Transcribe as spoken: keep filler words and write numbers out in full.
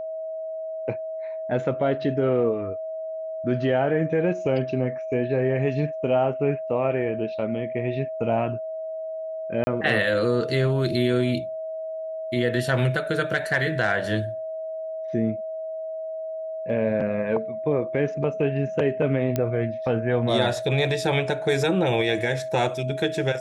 Essa parte do, do diário é interessante, né? Que você já ia registrar a sua história, ia deixar meio que registrado. É, é, É, eu, eu, eu ia deixar muita coisa pra caridade. sim. É, eu, pô, eu penso bastante nisso aí também, talvez, de fazer E uma. acho que eu não ia deixar muita coisa, não. Eu ia gastar tudo que eu tivesse